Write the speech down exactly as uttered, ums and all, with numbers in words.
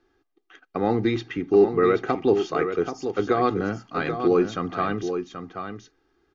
Among these people Among were these a couple of cyclists, a gardener I employed sometimes,